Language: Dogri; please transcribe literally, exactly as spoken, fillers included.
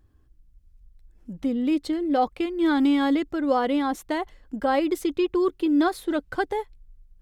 दिल्ली च लौह्के ञ्याणें आह्‌ले परोआरें आस्तै गाइड सिटी टूर किन्ना सुरक्खत ऐ?